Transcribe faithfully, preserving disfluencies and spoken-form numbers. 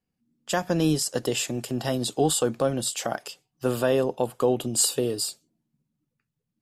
Japanese edition contains also bonus track "The Veil of Golden Spheres".